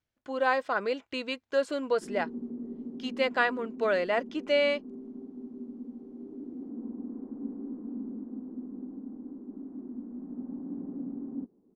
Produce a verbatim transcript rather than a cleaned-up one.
पुराय फामील टीव्हीक दसून बसल्या. कितें काय म्हूण पळयल्यार कितें?